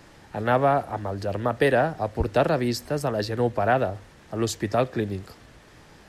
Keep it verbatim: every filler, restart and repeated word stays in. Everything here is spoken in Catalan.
Anava amb el germà Pere a portar revistes a la gent operada, a l'Hospital Clínic.